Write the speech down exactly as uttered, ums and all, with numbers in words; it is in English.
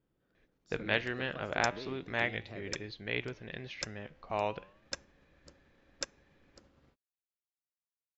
The measurement of absolute magnitude is made with an instrument called